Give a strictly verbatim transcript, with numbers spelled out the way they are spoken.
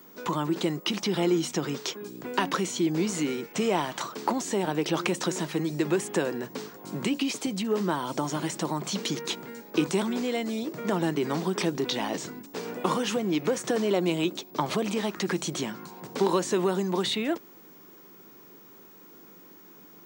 pour un week-end culturel et historique. Appréciez musées, théâtres, concerts avec l'Orchestre symphonique de Boston. Dégustez du homard dans un restaurant typique. Et terminez la nuit dans l'un des nombreux clubs de jazz. Rejoignez Boston et l'Amérique en vol direct quotidien. Pour recevoir une brochure,